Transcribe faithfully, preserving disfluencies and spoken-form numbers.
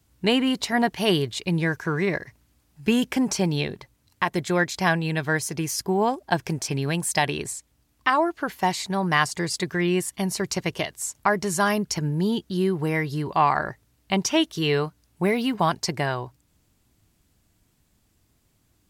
Maybe turn a page in your career. Be continued at the Georgetown University School of Continuing Studies. Our professional master's degrees and certificates are designed to meet you where you are and take you where you want to go.